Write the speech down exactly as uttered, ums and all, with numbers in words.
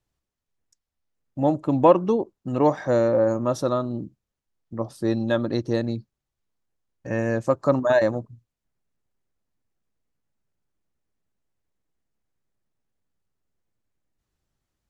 ممكن برضو نروح آه، مثلا نروح فين، نعمل ايه تاني؟ آه، فكر معايا ممكن.